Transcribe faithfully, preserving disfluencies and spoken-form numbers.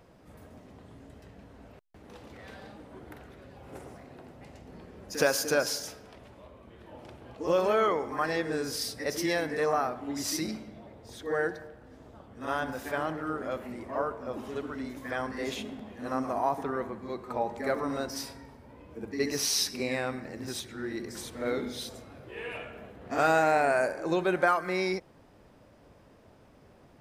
Test, test. Hello, hello. My name is Etienne de la Boissy, squared, and I'm the founder of the Art of Liberty Foundation, and I'm the author of a book called Government, the Biggest Scam in History Exposed. Uh, a little bit about me.